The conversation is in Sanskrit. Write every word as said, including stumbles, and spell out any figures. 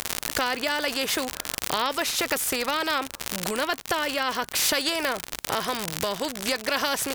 कार्यालयेषु आवश्यकसेवानां गुणवत्तायाः क्षयेन अहं बहु व्यग्रः अस्मि।